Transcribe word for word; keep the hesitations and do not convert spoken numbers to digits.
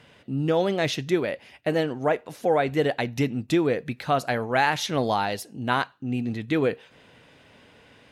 knowing I should do it. And then right before I did it, I didn't do it because I rationalized not needing to do it.